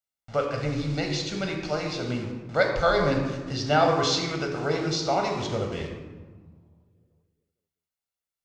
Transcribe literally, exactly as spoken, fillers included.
But, I mean, he makes too many plays. I mean, Brett Perryman is now the receiver that the Ravens thought he was going to be.